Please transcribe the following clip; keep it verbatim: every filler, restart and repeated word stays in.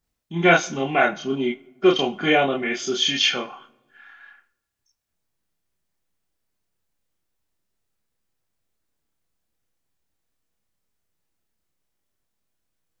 应该是能满足你各种各样的美食需求。